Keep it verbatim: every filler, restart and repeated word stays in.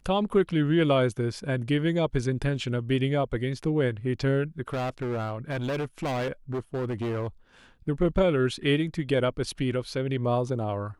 Tom quickly realized this, and giving up his intention of beating up against the wind, he turned the craft around and let it fly before the gale, the propellers aiding to get up a speed of seventy miles an hour.